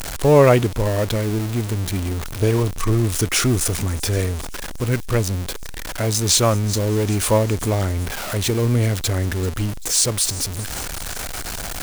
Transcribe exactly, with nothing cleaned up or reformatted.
Before I depart, I will give them to you. They will prove the truth of my tale. But at present, as the sun's already far declined, I shall only have time to repeat the substance of it.